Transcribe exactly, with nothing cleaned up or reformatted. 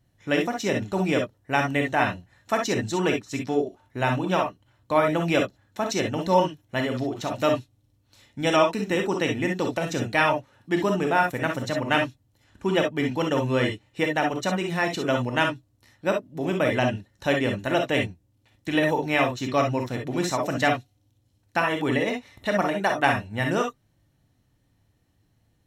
lấy phát triển công nghiệp làm nền tảng, phát triển du lịch, dịch vụ là mũi nhọn, coi nông nghiệp, phát triển nông thôn là nhiệm vụ trọng tâm. Nhờ đó, kinh tế của tỉnh liên tục tăng trưởng cao, bình quân mười ba phẩy năm phần trăm một năm. Thu nhập bình quân đầu người hiện đạt một trăm lẻ hai triệu đồng một năm, gấp bốn mươi bảy lần thời điểm tái lập tỉnh. Tỷ lệ hộ nghèo chỉ còn một phẩy bốn mươi sáu phần trăm. Tại buổi lễ, thay mặt lãnh đạo Đảng, Nhà nước,